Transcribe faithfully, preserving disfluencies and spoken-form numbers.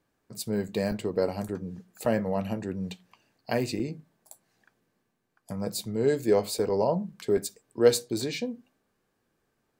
Let's move down to about one hundred, frame one hundred eighty, and let's move the offset along to its rest position.